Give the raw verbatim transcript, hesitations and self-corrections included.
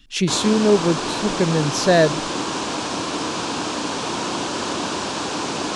She soon overtook him and said,